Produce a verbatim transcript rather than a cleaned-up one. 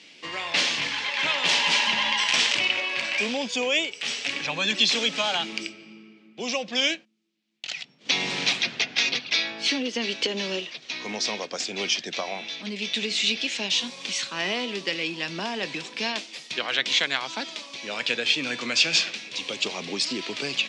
Tout le monde sourit? J'en vois deux qui sourient pas, là. Bougeons plus. Si on les invitait à Noël? Comment ça, on va passer Noël chez tes parents? On évite tous les sujets qui fâchent, hein. Israël, le Dalai Lama, la burqa. Il y aura Jackie Chan et Arafat? Il y aura Kadhafi, Enrico Macias. Dis pas qu'il y aura Bruce Lee et Popek.